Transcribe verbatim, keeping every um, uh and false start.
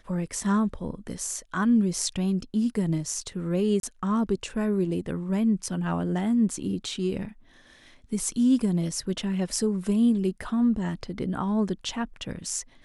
For example, this unrestrained eagerness to raise arbitrarily the rents on our lands each year, this eagerness which I have so vainly combated in all the chapters,